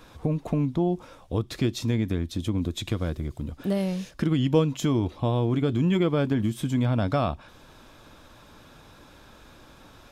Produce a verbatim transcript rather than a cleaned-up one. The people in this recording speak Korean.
홍콩도 어떻게 진행이 될지 조금 더 지켜봐야 되겠군요. 네. 그리고 이번 주 어, 우리가 눈여겨봐야 될 뉴스 중에 하나가